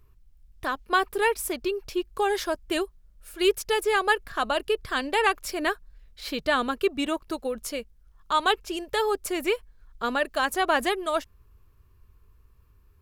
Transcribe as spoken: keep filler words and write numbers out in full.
তাপমাত্রার সেটিং ঠিক করা সত্ত্বেও ফ্রিজটা যে আমার খাবারকে ঠাণ্ডা রাখছে না সেটা আমাকে বিরক্ত করছে। আমার চিন্তা হচ্ছে যে আমার কাঁচা বাজার নষ্ট